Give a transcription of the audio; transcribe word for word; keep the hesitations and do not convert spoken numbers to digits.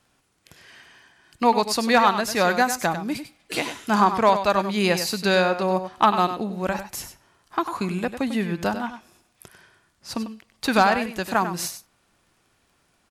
Något som Johannes gör ganska mycket när han pratar om Jesu död och annan orätt. Han skyller på judarna som tyvärr inte framstår